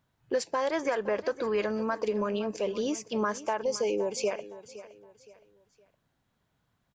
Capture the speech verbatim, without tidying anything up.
Los padres de Alberto tuvieron un matrimonio infeliz y más tarde se divorciaron.